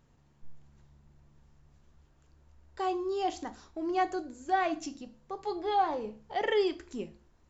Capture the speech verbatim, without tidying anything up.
конечно у меня тут зайчики попугаи рыбки